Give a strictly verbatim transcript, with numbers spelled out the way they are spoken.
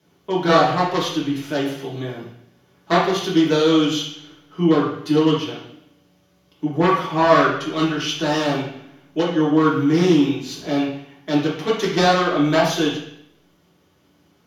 Oh God, help us to be faithful men. Help us to be those who are diligent, who work hard to understand what your word means and, and to put together a message